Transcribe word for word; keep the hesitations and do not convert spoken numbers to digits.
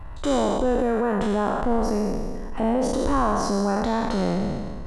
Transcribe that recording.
Stolberger went without pausing, as the passing went after him.